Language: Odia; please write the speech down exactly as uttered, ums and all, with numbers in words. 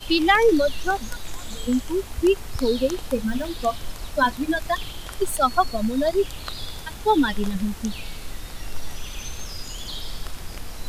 ପିଲାଏ ମଧ୍ୟ ଭାଇଙ୍କୁ ଠିକ୍ ଥୋଇଦେଇ ସେମାନଙ୍କ ସ୍ୱାଧୀନତା ସହଗମନରେ ହାତ ମାରି ନାହାନ୍ତି।